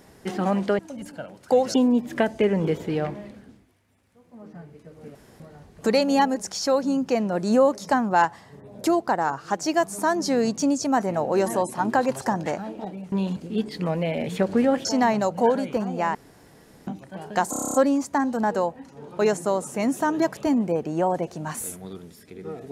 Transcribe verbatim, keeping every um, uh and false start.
本当に更新に使ってるんですよ。プレミアム付き商品券の利用期間は今日からはちがつさんじゅういちにちまでのおよそさんかげつかんで、いつもね、食料市内の小売店やガソリンスタンドなどおよそせんさんびゃくてんで利用できます。